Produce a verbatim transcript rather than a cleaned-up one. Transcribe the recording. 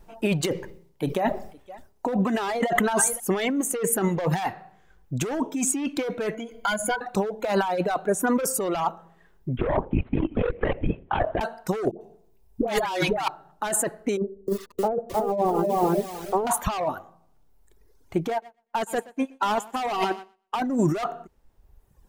इज्जत, ठीक है, को बनाए रखना स्वयं से संभव है, जो किसी के प्रति आसक्त हो कहलाएगा। प्रश्न नंबर सोलह, जो किसी के प्रति आसक्त हो कहलाएगा आसक्ति, आस्थावान, ठीक है, आसक्ति, आस्थावान, अनुरक्त,